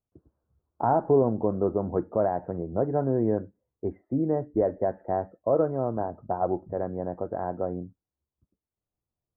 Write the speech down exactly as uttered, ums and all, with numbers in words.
Ápolom, gondozom, hogy karácsonyig nagyra nőjön, és színes gyertyácskák, aranyalmák, bábuk teremjenek az ágain.